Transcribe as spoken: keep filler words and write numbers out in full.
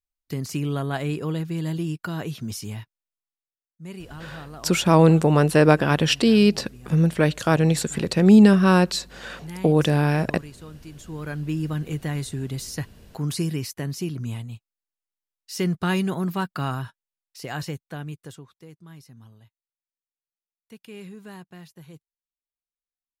Zu schauen, wo man selber gerade steht, wenn man vielleicht gerade nicht so viele Termine hat oder Sen paino on vakaa, se asettaa mittasuhteet maisemalle. Tekee hyvää päästä hetkeä.